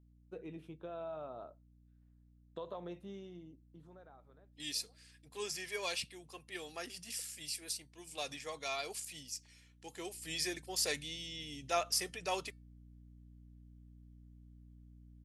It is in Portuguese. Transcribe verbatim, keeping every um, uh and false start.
ele fica totalmente invulnerável, né? Isso. Inclusive, eu acho que o campeão mais difícil, assim, pro Vlad jogar é o Fizz. Porque o Fizz, ele consegue dar, sempre dar o tipo